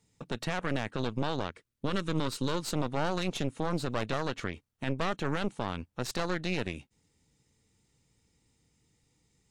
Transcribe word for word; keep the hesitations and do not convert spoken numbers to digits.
the tabernacle of Moloch, one of the most loathsome of all ancient forms of idolatry, and bowed to Remphan, a stellar deity.